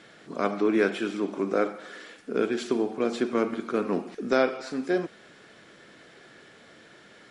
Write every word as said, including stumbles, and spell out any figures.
Am dorit acest lucru, dar restul populației probabil că nu. Dar suntem